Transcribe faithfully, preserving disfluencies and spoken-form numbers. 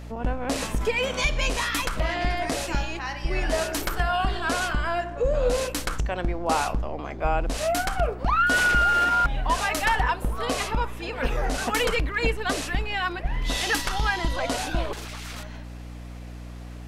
Whatever. Skinny dipping, guys! We look so hot. Ooh. It's gonna be wild. Oh my god. Oh my god, I'm sick. I have a fever. forty degrees and I'm drinking. I'm in a pool and it's like.